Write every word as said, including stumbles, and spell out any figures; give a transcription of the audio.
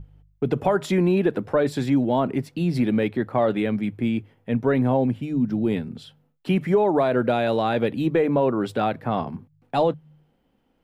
With the parts you need at the prices you want, it's easy to make your car the M V P and bring home huge wins. Keep your ride or die alive at ebay motors dot com. El-